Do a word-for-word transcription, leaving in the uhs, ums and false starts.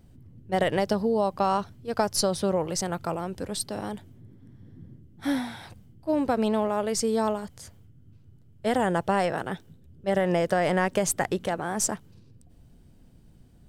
Merenneito huokaa ja katsoo surullisena kalanpyrystöään. Kumpa minulla olisi jalat? Eräänä päivänä merenneito ei enää kestä ikäväänsä.